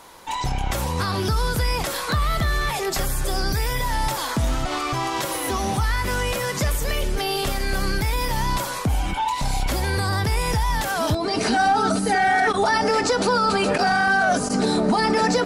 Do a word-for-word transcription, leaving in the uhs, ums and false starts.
I'm losing my mind just a little. So why don't you just meet me in the middle? In the middle. Pull me closer. Why don't you pull me close? Why don't you